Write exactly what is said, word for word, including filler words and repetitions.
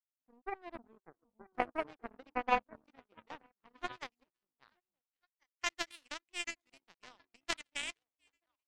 동선으로 물고 전선이 건드리거나 본질을 지으면 방사능이 날 수 있습니다. 한전이 이런 피해를 줄인다며 민간한테